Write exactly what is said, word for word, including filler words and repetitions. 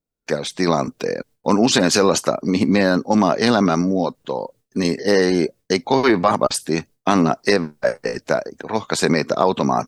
hyökkäystilanteen on usein sellaista, mihin meidän oma elämänmuoto niin ei, ei kovin vahvasti anna eväitä, rohkaise meitä automaattisesti